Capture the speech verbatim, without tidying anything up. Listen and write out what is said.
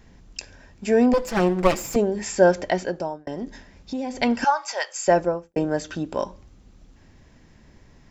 During the time that Singh served as a doorman, he has encountered several famous people.